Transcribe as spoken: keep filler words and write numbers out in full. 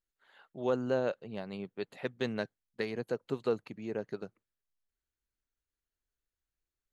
ولا يعني بتحب انك دايرتك تفضل كبيرة كده؟